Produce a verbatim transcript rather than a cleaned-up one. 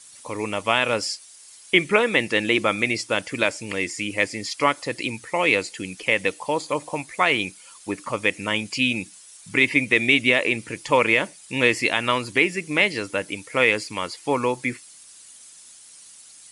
coronavirus. Employment and Labour Minister Thulas Nxesi has instructed employers to incur the cost of complying with COVID nineteen. Briefing the media in Pretoria, Nxesi announced basic measures that employers must follow before